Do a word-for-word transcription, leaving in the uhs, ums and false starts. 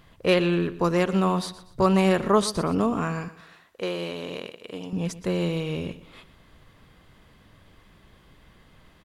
el podernos poner rostro, ¿no? a, eh, en este